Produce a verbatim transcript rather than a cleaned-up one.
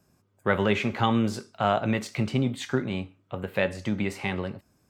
The revelation comes uh, amidst continued scrutiny of the Fed's dubious handling